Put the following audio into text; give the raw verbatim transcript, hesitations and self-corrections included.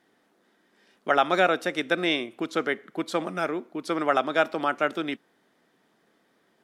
వాళ్ళ అమ్మగారు వచ్చాక ఇద్దరిని కూర్చోబెట్ కూర్చోమన్నారు. కూర్చోమని వాళ్ళ అమ్మగారితో మాట్లాడుతూ నీ